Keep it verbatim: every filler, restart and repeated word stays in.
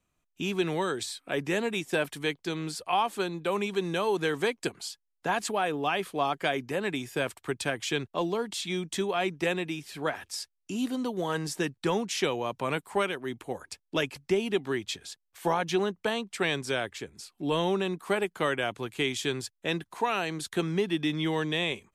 Even worse, identity theft victims often don't even know they're victims. That's why LifeLock Identity Theft Protection alerts you to identity threats, even the ones that don't show up on a credit report, like data breaches, fraudulent bank transactions, loan and credit card applications, and crimes committed in your name.